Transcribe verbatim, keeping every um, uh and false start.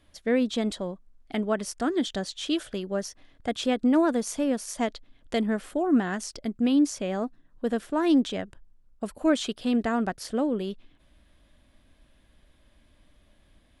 very gentle, and what astonished us chiefly was that she had no other sails set than her foremast and mainsail with a flying jib. Of course she came down but slowly,